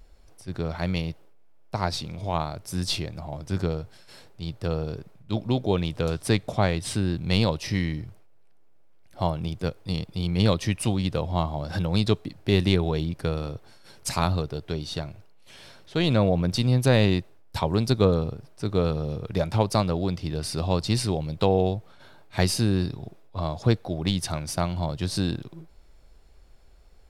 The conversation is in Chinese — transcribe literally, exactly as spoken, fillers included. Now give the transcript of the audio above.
这个还没大型化之前哦，这个你的如如果你的这块是没有去哦，你的你你没有去注意的话哦，很容易就被列为一个查核的对象。所以呢，我们今天在讨论这个这个两套账的问题的时候，其实我们都还是呃会鼓励厂商哈，就是